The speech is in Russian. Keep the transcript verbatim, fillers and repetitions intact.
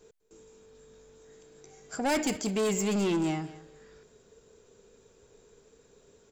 хватит тебе извинения